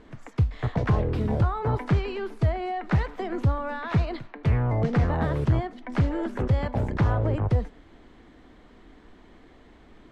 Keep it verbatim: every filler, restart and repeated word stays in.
I can almost hear you say everything's alright. Whenever I slip two steps, I wait the